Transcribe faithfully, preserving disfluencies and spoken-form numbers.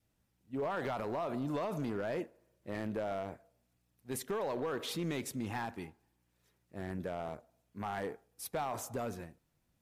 You are a God of love, and you love me, right? And uh, this girl at work, she makes me happy. And uh, my spouse doesn't.